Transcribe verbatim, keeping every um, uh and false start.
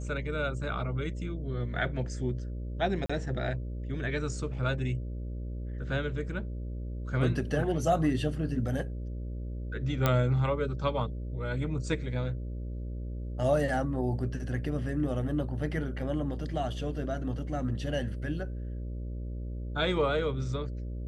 بس انا كده سايق عربيتي وقاعد مبسوط. بعد المدرسه بقى في يوم الاجازه الصبح بدري، انت فاهم الفكره. كنت وكمان بتعمل يا صاحبي شفرة البنات؟ دي ده نهار ابيض طبعا، واجيب موتوسيكل كمان. اه يا عم، وكنت تركبها فاهمني ورا منك، وفاكر كمان لما تطلع على الشاطئ بعد ما تطلع من شارع الفيلا. ايوه ايوه بالظبط.